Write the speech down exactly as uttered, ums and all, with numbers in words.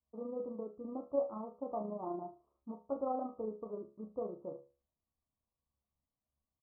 ഇറങ്ങിയതിന്റെ പിന്നത്തെ ആഴ്ച തന്നെയാണ് മുപ്പതോളം ടേപ്പുകൾ വിറ്റഴിച്ചത്.